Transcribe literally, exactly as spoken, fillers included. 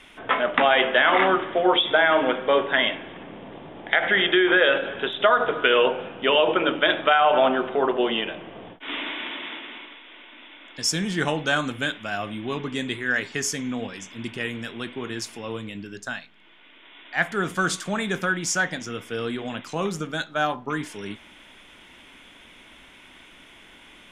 Now apply downward force down with both hands. After you do this, to start the fill, you'll open the vent valve on your portable unit. As soon as you hold down the vent valve, you will begin to hear a hissing noise, indicating that liquid is flowing into the tank. After the first twenty to thirty seconds of the fill, you'll want to close the vent valve briefly